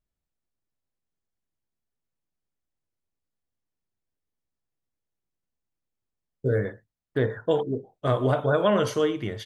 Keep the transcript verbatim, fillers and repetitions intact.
对对哦，我呃，我还我还忘了说一点